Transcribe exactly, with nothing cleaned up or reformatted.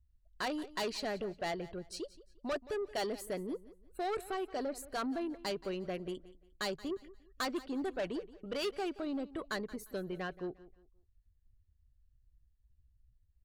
I eyeshadow palette వచ్చి మొత్తం colours అన్ని ఫోర్ ఫైవ్ కలర్స్ కంబైన్ అయిపోయిందండి. ఐ థింక్ అది కింద పడి బ్రేక్ అయిపోయినట్టు అనిపిస్తోంది నాకు.